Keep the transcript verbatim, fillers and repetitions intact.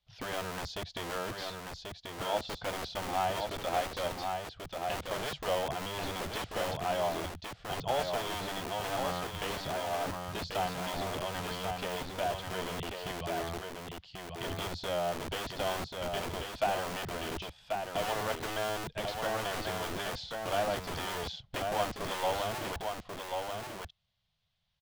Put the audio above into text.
three hundred sixty hertz. three hundred sixty. We're also cutting some highs with the high cuts. Highs with the high and cuts. For this row, I'm using a different I R. I'm also using an Onehammer base I R. This time I'm using the Onehammer E K batch-driven E Q I R. It gives uh, the bass tones a bit of a fatter mid-range. I would recommend experimenting with this. What I like to do is pick one for the low end, pick one for the low end, which